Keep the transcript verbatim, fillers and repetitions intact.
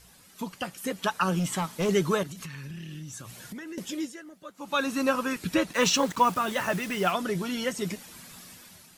Faut que t'acceptes la harissa. Eh les gars, elle dit harissa. Même les Tunisiennes, mon pote, faut pas les énerver. Peut-être elles chantent quand elle parle ya habibi, ya omri, gouli, ya c'est...